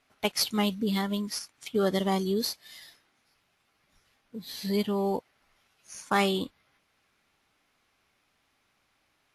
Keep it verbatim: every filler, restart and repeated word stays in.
text might be having few other values, zero, five,